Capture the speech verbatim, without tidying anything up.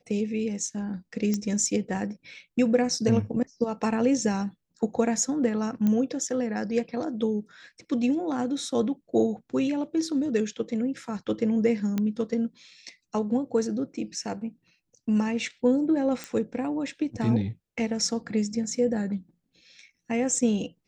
teve essa crise de ansiedade e o braço dela Sim. começou a paralisar, o coração dela muito acelerado e aquela dor, tipo, de um lado só do corpo. E ela pensou, meu Deus, tô tendo um infarto, tô tendo um derrame, tô tendo alguma coisa do tipo, sabe? Mas quando ela foi para o hospital, Entendi. era só crise de ansiedade. Aí, assim,